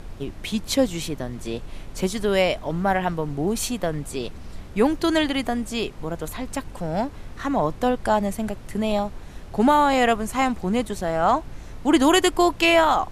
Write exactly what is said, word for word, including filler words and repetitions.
비춰주시던지 제주도에 엄마를 한번 모시던지 용돈을 드리던지 뭐라도 살짝쿵 하면 어떨까 하는 생각 드네요. 고마워요 여러분. 사연 보내주세요. 우리 노래 듣고 올게요.